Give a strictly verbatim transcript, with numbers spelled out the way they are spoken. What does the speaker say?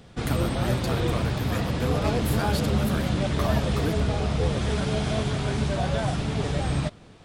Cover anti-product availability and fast delivery. Call Quick.